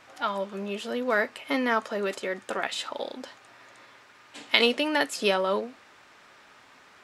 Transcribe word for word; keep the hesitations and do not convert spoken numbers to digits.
All of them usually work. And now play with your threshold. Anything that's yellow